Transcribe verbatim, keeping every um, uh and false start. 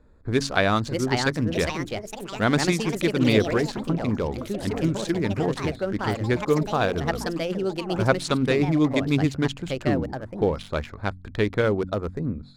This I answered with a second jest. Ramesses has given me a brace of hunting dogs and two Syrian horses because he has grown tired of them. Perhaps someday he will give me his mistress too. Of course, I shall have to take her with other things.